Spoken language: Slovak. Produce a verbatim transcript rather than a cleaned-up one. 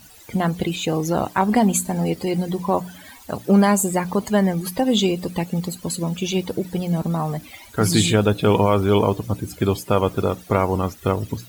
k nám prišiel z Afganistanu. Je to jednoducho u nás zakotvené v ústave, že je to takýmto spôsobom, čiže je to úplne normálne. Každý žiadateľ o azyl automaticky dostáva teda právo na zdravotnú